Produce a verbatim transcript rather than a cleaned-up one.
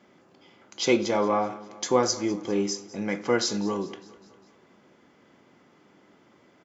Sheikh Jarrah, Tuas View Place, and McPherson Road.